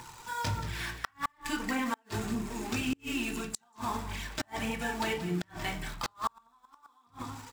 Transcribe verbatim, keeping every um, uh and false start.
I could wear my Louis Vuitton, but even with nothing on,